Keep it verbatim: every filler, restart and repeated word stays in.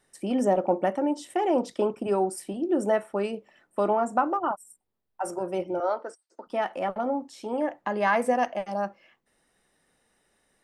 Os filhos era completamente diferente. Quem criou os filhos, né, foi, foram as babás, as governantas, porque a- ela não tinha, aliás, era, era